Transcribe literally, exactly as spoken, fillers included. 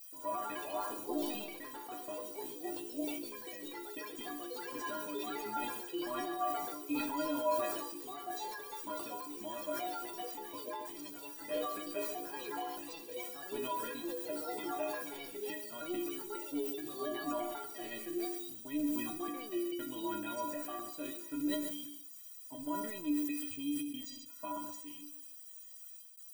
Rocket off of Wookiee, the policy and Wookiee and fifty is downloading to make it one. You know, I know all that stuff. Myself is my life. That's the vaccination. We're not ready to take full vaccination yet. And I think we're not. And when will, when will I know about it? So for me, I'm wondering if the key is pharmacies